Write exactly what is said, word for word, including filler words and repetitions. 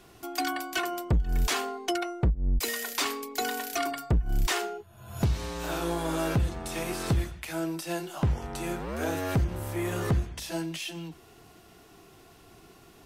Content, hold your breath and feel the tension.